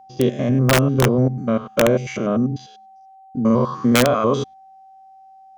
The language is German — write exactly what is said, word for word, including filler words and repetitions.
die Einwanderung nach Deutschland noch mehr